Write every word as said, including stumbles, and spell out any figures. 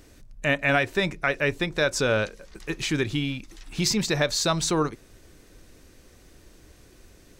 And, and I think I, I think that's a issue that he he seems to have some sort of